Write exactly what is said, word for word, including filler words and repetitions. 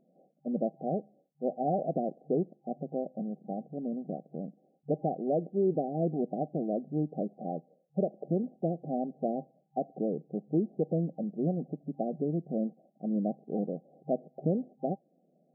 And the best part, they're all about safe, ethical, and responsible manufacturing. Get that luxury vibe without the luxury price tag. Hit up quince.com slash upgrade for free shipping and three hundred sixty-five day returns on your next order. That's quince.